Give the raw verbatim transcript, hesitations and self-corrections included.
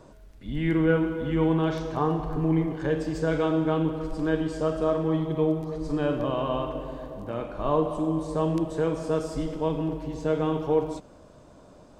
პირველ იონაშ თანთქმული მხეცისაგან განხრწნელი საწარმოიგდო უხრწნელად და ქალწულ სამუცელსა სიტყვა ღმრთისაგან ხორცი